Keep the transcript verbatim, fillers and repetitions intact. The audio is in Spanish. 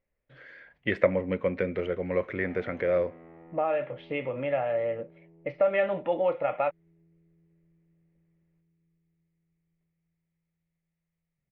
y estamos muy contentos de cómo los clientes han quedado. Vale, pues sí, pues mira, eh, he estado mirando un poco vuestra página.